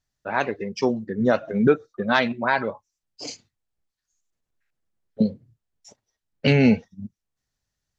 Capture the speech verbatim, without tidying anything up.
Tôi hát được tiếng Trung, tiếng Nhật, tiếng Đức, tiếng Anh cũng hát được. Ừ. Ừ.